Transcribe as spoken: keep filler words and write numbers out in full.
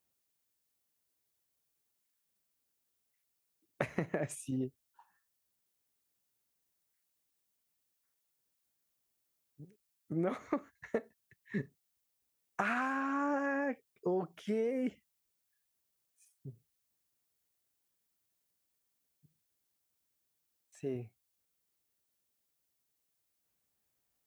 Sí, no. Ah, ok. Sí,